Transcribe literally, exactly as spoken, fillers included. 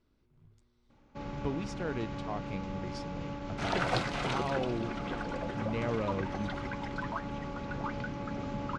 But we started talking recently about how narrow you can